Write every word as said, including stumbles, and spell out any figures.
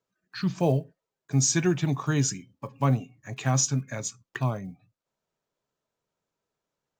Truffaut considered him crazy but funny and cast him as Plyne.